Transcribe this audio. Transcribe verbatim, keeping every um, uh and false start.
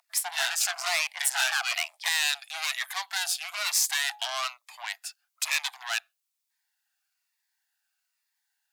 Sometimes yes, it's right, it's exactly. not happening. And you know, your compass, you got to stay on point to end up in the right